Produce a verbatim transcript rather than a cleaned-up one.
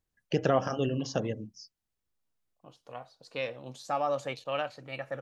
que trabajando de lunes a viernes. Ostras, es que un sábado seis horas se tiene que hacer